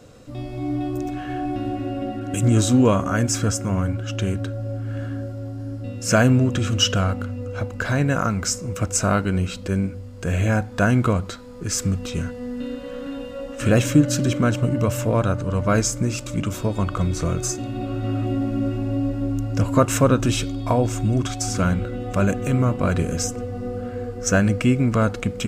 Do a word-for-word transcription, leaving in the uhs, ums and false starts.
In Josua eins Vers neun steht: Sei mutig und stark, hab keine Angst und verzage nicht, denn der Herr, dein Gott, ist mit dir. Vielleicht fühlst du dich manchmal überfordert oder weißt nicht, wie du vorankommen sollst. Doch Gott fordert dich auf, mutig zu sein, weil er immer bei dir ist. Seine Gegenwart gibt dir